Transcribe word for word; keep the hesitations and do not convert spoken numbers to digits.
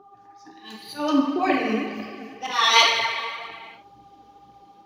It's so important that